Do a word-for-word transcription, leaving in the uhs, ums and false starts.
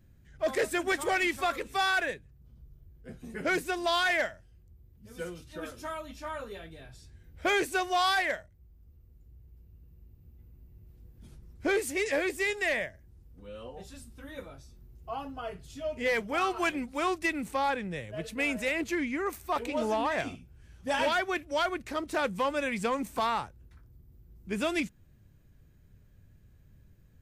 Okay, so which one are you fucking fighting? Who's the liar? It was, so was it was Charlie Charlie, I guess. Who's the liar? Who's he, who's in there? Will. It's just the three of us. On my children. Yeah, Will lives. wouldn't. Will didn't fight in there, that which means right. Andrew, you're a fucking liar. Why would why would Cumtard vomit at his own fart? There's only